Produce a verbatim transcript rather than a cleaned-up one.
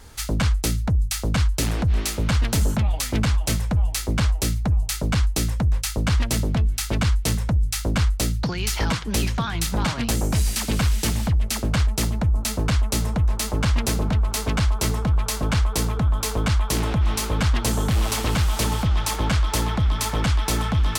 Please help me find Molly.